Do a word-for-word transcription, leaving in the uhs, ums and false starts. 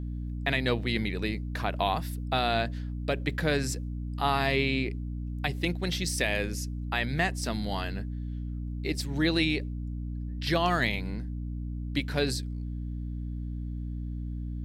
and I know we immediately cut off, uh, but because I, I think when she says, I met someone, it's really jarring because